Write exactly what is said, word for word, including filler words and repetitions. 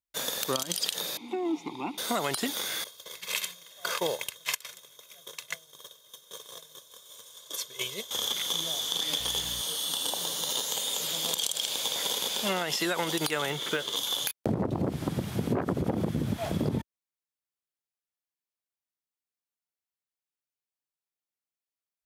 Right. Oh, that's not bad. Oh, that went in. Cool. That's a bit easy. Ah, you see, that one didn't go in, but...